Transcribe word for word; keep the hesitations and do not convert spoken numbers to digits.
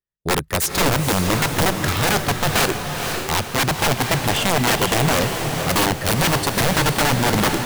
ஒரு கஸ்டமர் என் முகத்துல கார தப்பிட்டாரு. அப்படி விஷயம் இல்லாததால அதை ஒரு கையை வச்சுதான் தடுக்க வேண்டியிருந்தது.